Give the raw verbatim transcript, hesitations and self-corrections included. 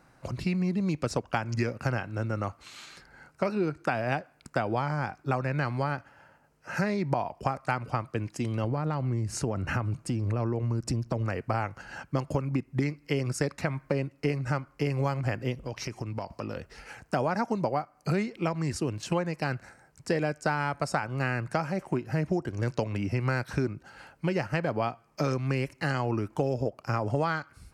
คนที่ไม่ได้มีประสบการณ์เยอะขนาดนั้นนะเนาะก็คือแต่แต่ว่าเราแนะนำว่าให้บอกตามความเป็นจริงนะว่าเรามีส่วนทำจริงเราลงมือจริงตรงไหนบ้างบางคนบิดดิ้งเองเซตแคมเปญเองทำเองวางแผนเองโอเคคุณบอกไปเลยแต่ว่าถ้าคุณบอกว่าเฮ้ยเรามีส่วนช่วยในการเจรจาประสานงานก็ให้คุยให้พูดถึงเรื่องตรงนี้ให้มากขึ้นไม่อยากให้แบบว่าเออ make out หรือโกหกเอาเพราะว่า